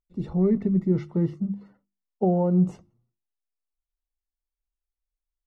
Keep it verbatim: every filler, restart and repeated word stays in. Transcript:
ich heute mit dir sprechen und